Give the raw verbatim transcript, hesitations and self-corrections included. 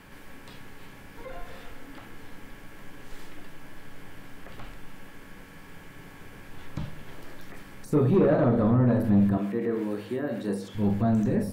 So here our download has been completed over here. Just open this